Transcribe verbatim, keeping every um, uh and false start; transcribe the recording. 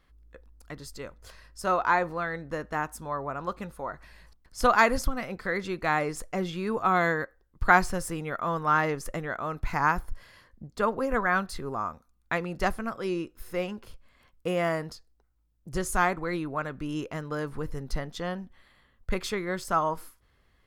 I just do. So I've learned that that's more what I'm looking for. So I just want to encourage you guys, as you are processing your own lives and your own path, don't wait around too long. I mean, definitely think and decide where you want to be and live with intention. Picture yourself